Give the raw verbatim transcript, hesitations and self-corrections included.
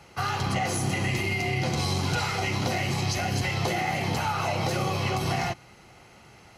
Destiny, loving face, judgment day.